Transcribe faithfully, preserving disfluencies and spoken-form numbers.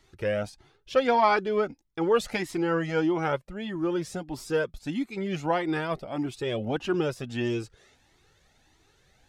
cast. Show you how I do it. In worst case scenario, you'll have three really simple steps so you can use right now to understand what your message is